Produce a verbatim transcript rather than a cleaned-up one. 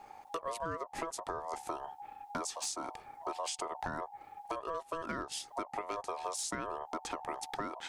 It must be the principle of the thing, as he said, that he stood apart, than anything else that prevented his signing the temperance pledge.